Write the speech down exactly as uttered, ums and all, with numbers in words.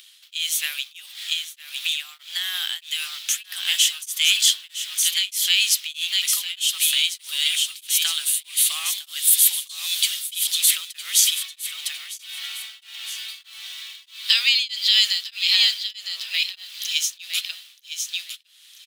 is very new. We are now at the pre-commercial stage, the next phase being the commercial phase where you would install a full farm with forty to fifty floaters. I really enjoy that we had to make up this new makeup, this new